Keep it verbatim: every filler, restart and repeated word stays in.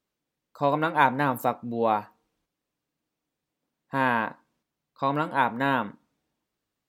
เขากำลังอาบน้ำฝักบัวห้าเขากำลังอาบน้ำ